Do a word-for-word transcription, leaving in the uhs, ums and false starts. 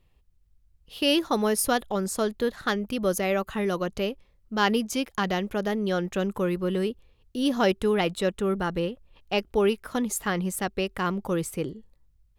সেই সময়ছোৱাত অঞ্চলটোত শান্তি বজাই ৰখাৰ লগতে বাণিজ্যিক আদান প্ৰদান নিয়ন্ত্ৰণ কৰিবলৈ ই হয়তো ৰাজ্যটোৰ বাবে এক পৰীক্ষণ স্থান হিচাপে কাম কৰিছিল।